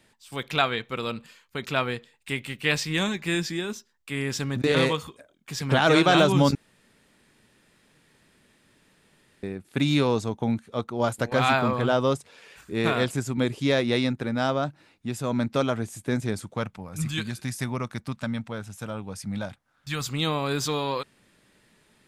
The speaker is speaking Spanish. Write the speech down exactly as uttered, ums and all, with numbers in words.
Fue clave, perdón. Fue clave. ¿Qué, qué, qué hacía? ¿Qué decías? Que se metía de... bajo... que se metía Claro, iba a las montañas eh, fríos o, con... o hasta wow. casi congelados. Eh, él se sumergía y ahí entrenaba y eso aumentó la resistencia de su cuerpo. Así Dios... que yo estoy seguro que tú también puedes hacer algo similar. Dios mío, eso...